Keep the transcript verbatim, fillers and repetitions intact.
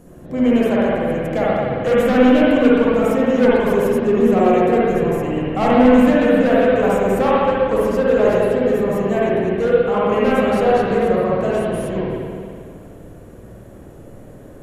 Poi mi sa semplificato. Examinando le portazioni o cose sistemizzate alle tre disonsegni. Armonizzare le vie avec la SESAP au sujet de la gestion des enseignants retraités en prenant en charge les avantages sociaux.